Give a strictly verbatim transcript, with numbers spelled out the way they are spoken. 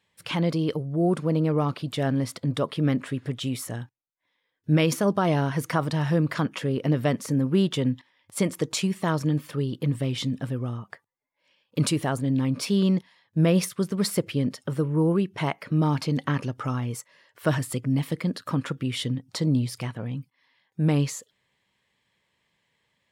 Kennedy award-winning Iraqi journalist and documentary producer. Mace El-Bayar has covered her home country and events in the region since the two thousand three invasion of Iraq. In two thousand nineteen, Mace was the recipient of the Rory Peck Martin Adler Prize for her significant contribution to news gathering. Mace,